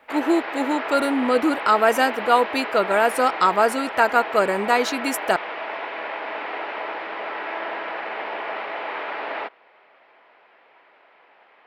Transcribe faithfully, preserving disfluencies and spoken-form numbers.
कुहू कुहू करून मधुर आवाजांत गावपी कगळाचो आवाजूय ताका करंदायशी दिसता.